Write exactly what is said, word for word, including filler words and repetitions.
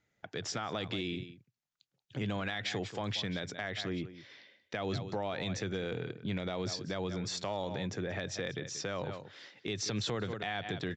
It's not like a, you know, an actual function that's actually, that was brought into the, you know, that was, that was installed into the headset itself. It's some sort of app that they're